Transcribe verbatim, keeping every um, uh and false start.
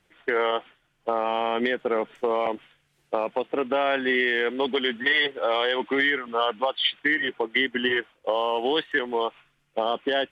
метров. Пострадали много людей, эвакуировано двадцать четыре, погибли восемь, пять